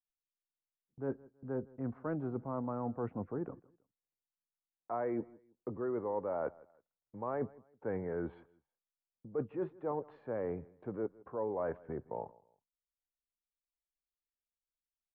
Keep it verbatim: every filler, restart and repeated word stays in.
that that infringes upon my own personal freedom. I agree with all that. My thing is, but just don't say to the pro-life people,